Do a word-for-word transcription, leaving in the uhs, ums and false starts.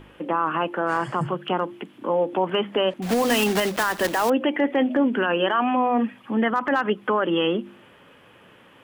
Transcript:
Da, hai că asta a fost chiar o, o poveste bună inventată, dar uite că se întâmplă. Eram undeva pe la Victoriei